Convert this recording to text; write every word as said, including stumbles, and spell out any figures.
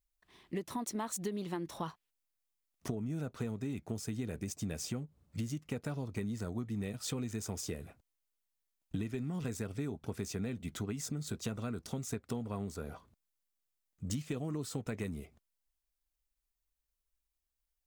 Le trente mars deux mille vingt-trois. Pour mieux appréhender et conseiller la destination, Visite Qatar organise un webinaire sur les essentiels. L'événement réservé aux professionnels du tourisme se tiendra le trente septembre à onze heures. Différents lots sont à gagner.